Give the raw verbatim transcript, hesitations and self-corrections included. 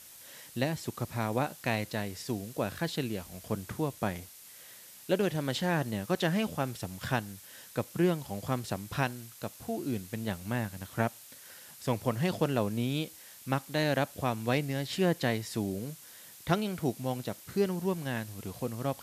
และสุขภาวะกายใจสูงกว่าค่าเฉลี่ยของคนทั่วไปและโดยธรรมชาติเนี่ยก็จะให้ความสำคัญกับเรื่องของความสัมพันธ์กับผู้อื่นเป็นอย่างมากนะครับส่งผลให้คนเหล่านี้มักได้รับความไว้เนื้อเชื่อใจสูงทั้งยังถูกมองจากเพื่อนร่วมงานหรือคนรอบ